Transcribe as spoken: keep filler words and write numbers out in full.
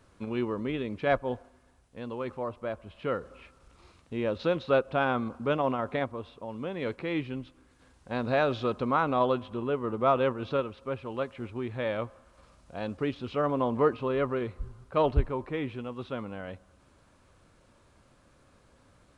we were meeting chapel in the Wake Forest Baptist Church. He has since that time been on our campus on many occasions and has, uh, to my knowledge, delivered about every set of special lectures we have and preached a sermon on virtually every cultic occasion of the seminary.